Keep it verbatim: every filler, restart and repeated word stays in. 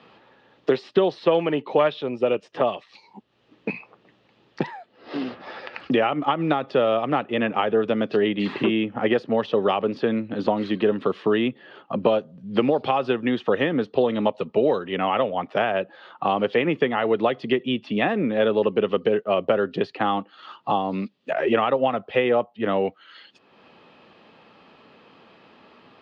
there's still so many questions that it's tough. Yeah, I'm I'm not uh, I'm not in it either of them at their A D P. I guess more so Robinson, as long as you get him for free. Uh, but the more positive news for him is pulling him up the board. You know, I don't want that. Um, if anything, I would like to get E T N at a little bit of a bit uh, better discount. Um, you know, I don't want to pay up. You know.